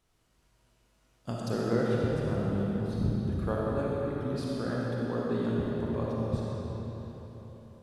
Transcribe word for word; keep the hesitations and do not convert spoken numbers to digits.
After birthing its young males, the crocodile quickly sprang toward the young hippopotamus.